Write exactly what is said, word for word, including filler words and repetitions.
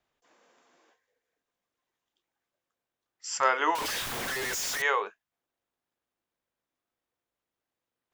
салют пересвелы